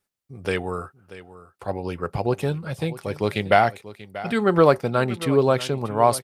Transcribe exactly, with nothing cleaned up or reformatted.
they were they were probably Republican, I think. Like looking back, I do remember like the ninety-two election when Ross